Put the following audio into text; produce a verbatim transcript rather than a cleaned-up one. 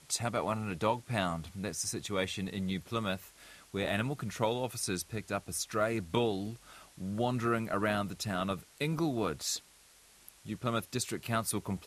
How about one in a dog pound? That's the situation in New Plymouth, where animal control officers picked up a stray bull wandering around the town of Inglewood. New Plymouth District Council complained